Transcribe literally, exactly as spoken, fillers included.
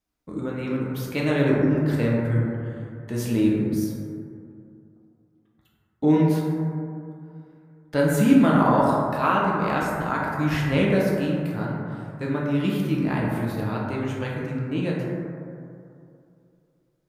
übernehmen, ums generelle Umkrempeln des Lebens. Und dann sieht man auch, gerade im ersten Akt, wie schnell das gehen kann, wenn man die richtigen Einflüsse hat, dementsprechend die negativen.